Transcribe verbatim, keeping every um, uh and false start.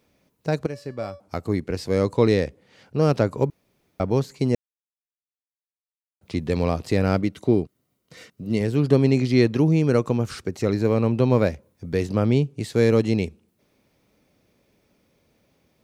Tak pre seba, ako i pre svoje okolie. No a tak obetová boskyňa či demolácia nábytku. Dnes už Dominik žije druhým rokom v špecializovanom domove, bez mamy i svojej rodiny.